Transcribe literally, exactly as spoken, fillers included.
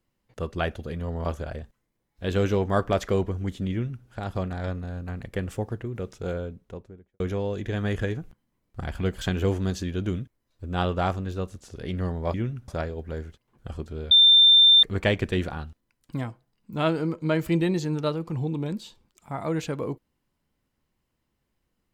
Dat leidt tot enorme wachtrijen. En sowieso op Marktplaats kopen moet je niet doen. Ga gewoon naar een, naar een erkende fokker toe. Dat, uh, dat wil ik sowieso al iedereen meegeven. Maar gelukkig zijn er zoveel mensen die dat doen. Het nadeel daarvan is dat het enorme wachtrijen oplevert. Nou goed, we, we kijken het even aan. Ja, nou, m- mijn vriendin is inderdaad ook een hondenmens. Haar ouders hebben ook